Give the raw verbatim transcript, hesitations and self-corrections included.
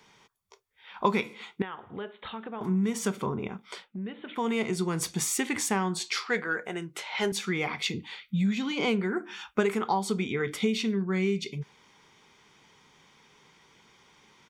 Okay, now let's talk about misophonia. Misophonia is when specific sounds trigger an intense reaction, usually anger, but it can also be irritation, rage, and